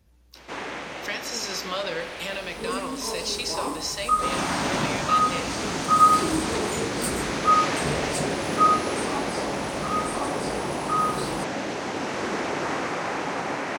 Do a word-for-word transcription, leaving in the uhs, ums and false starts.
Francis's mother, Hannah McDonald, said she saw the same man earlier that day.